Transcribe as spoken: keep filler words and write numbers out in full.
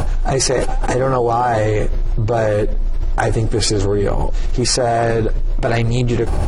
I say, I don't know why, but I think this is real. He said, but I need you to